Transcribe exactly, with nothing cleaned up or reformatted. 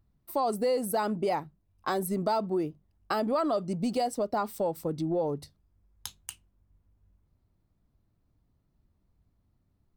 falls dey Zambia and Zimbabwe and be one of the biggest waterfall for the world.